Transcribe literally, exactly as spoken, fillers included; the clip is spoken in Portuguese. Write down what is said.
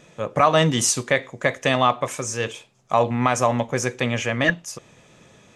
Uh, para além disso, o que é que, o que é que tem lá para fazer? Algo, mais alguma coisa que tenhas em mente?